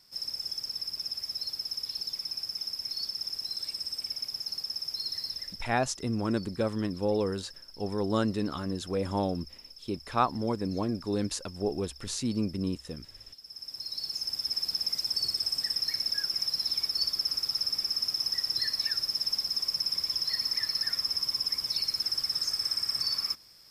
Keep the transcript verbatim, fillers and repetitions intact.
Passed in one of the government volors over London on his way home, he had caught more than one glimpse of what was proceeding beneath him.